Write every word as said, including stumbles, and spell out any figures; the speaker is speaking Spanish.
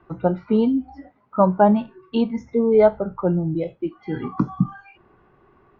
Mutual Film Company y distribuida por Columbia Pictures.